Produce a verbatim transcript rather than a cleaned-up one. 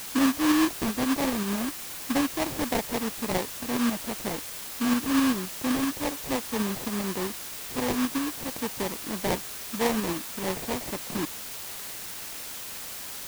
नोंथांनि आगानदालांनाय बैफोर हाबाफारिफोराव राननो थाखाय नोंथांनि गोनांथार थावफोरनि सोमोन्दै फालांगि साख्रिफोर एबा बर्नाय लाइफाव साबसिन।